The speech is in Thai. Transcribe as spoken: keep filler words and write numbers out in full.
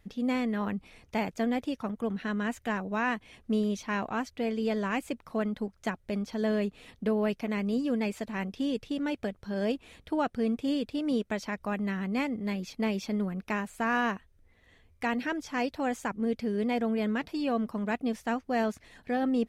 ที่แน่นอนแต่เจ้าหน้าที่ของกลุ่มฮามาสกล่าวว่ามีชาวออสเตรเลียหลายสิบคนถูกจับเป็นเฉลยโดยขณะนี้อยู่ในสถานที่ที่ไม่เปิดเผยทั่วพื้นที่ที่มีประชากรหนาแน่นในในฉนวนกาซาการห้ามใช้โทรศัพท์มือถือในโรงเรียนมัธยมของรัฐนิวเซาท์เวลส์เริ่มมี